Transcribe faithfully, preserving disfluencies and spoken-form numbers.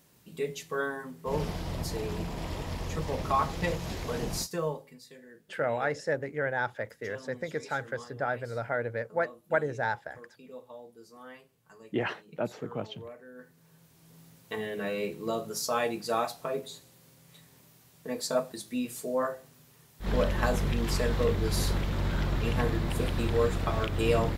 the Ditchburn boat. It's a triple cockpit, but it's still considered. True. I said that you're an affect theorist. I think it's time for us to dive into the heart of it. What What is affect? Torpedo hull design. I like yeah, the that's the question. Rudder, and I love the side exhaust pipes. Next up is B four. What has been said about this eight hundred fifty horsepower Gale